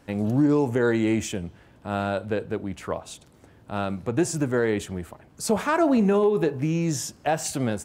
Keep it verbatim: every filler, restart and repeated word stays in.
and real variation uh, that, that we trust. Um, but this is the variation we find. So how do we know that these estimates,